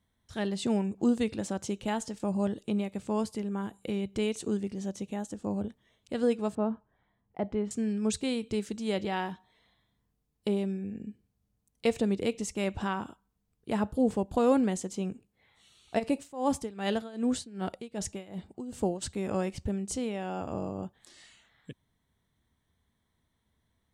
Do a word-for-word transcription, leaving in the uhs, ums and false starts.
relation udvikler sig til kæresteforhold, end jeg kan forestille mig øh, dates udvikler sig til kæresteforhold. Jeg ved ikke hvorfor. At det er sådan, måske det er fordi, at jeg øh, efter mit ægteskab har, jeg har brug for at prøve en masse ting. Og jeg kan ikke forestille mig allerede nu sådan, at ikke at skal udforske og eksperimentere og